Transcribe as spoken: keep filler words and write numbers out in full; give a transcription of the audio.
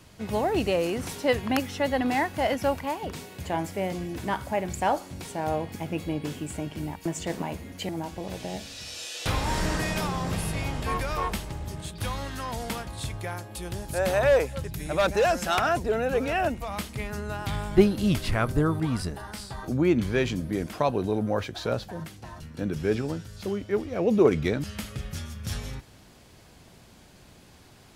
glory days to make sure that America is okay. John's been not quite himself, so I think maybe he's thinking that Mister might cheer him up a little bit. Hey, hey, how about this, huh? Doing it again. They each have their reasons. We envisioned being probably a little more successful individually, so we, yeah, we'll do it again.